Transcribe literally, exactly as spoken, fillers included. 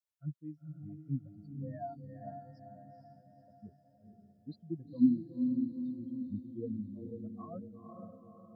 countries, and I think that is where uh, used to be the dominant institution in India and all over the earth.